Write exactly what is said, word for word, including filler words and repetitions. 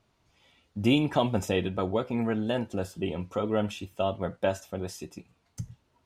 Dean compensated by working relentlessly on programs she thought were best for the city.